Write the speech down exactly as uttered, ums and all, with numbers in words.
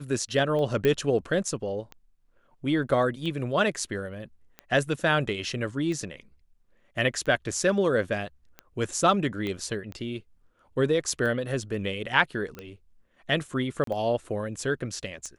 this general habitual principle, we regard even one experiment as the foundation of reasoning, and expect a similar event with some degree of certainty where the experiment has been made accurately and free from all foreign circumstances.